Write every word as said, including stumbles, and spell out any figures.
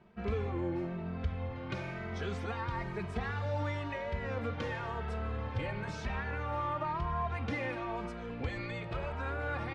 blue, just like the tower we never built in the shadow of all the guilt. When the other